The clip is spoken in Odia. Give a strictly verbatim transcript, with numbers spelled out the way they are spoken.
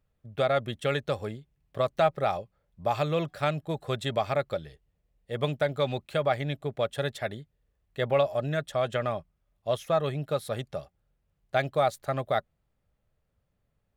ଦ୍ୱାରା ବିଚଳିତ ହୋଇ ପ୍ରତାପ ରାଓ ବାହଲୋଲ୍ ଖାନ୍‌ଙ୍କୁ ଖୋଜି ବାହାର କଲେ ଏବଂ ତାଙ୍କ ମୁଖ୍ୟ ବାହିନୀକୁ ପଛରେ ଛାଡ଼ି କେବଳ ଅନ୍ୟ ଛଅ ଜଣ ଅଶ୍ୱାରୋହୀଙ୍କ ସହିତ ତାଙ୍କ ଆସ୍ଥାନକୁ ଆକ୍ରମଣ କଲେ ।